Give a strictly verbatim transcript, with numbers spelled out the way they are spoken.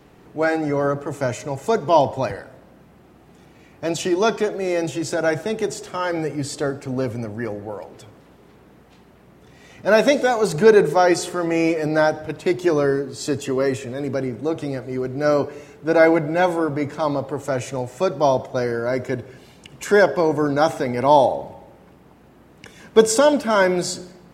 when you're a professional football player. And she looked at me and she said, I think it's time that you start to live in the real world. And I think that was good advice for me in that particular situation. Anybody looking at me would know that I would never become a professional football player. I could trip over nothing at all. But sometimes